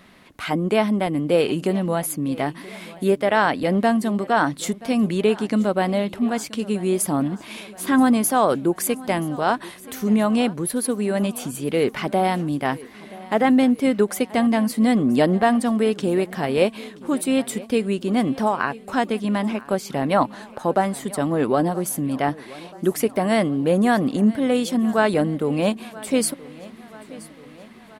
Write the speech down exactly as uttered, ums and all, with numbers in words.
반대한다는데 의견을 모았습니다. 이에 따라 연방정부가 주택 미래기금 법안을 통과시키기 위해선 상원에서 녹색당과 두 명의 무소속 의원의 지지를 받아야 합니다. 아담 벤트 녹색당 당수는 연방정부의 계획하에 호주의 주택 위기는 더 악화되기만 할 것이라며 법안 수정을 원하고 있습니다. 녹색당은 매년 인플레이션과 연동해 최소